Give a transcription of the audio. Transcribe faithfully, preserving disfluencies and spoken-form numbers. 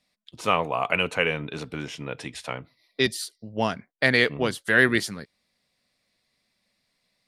It's not a lot. I know tight end is a position that takes time. It's one, and it mm-hmm. was very recently.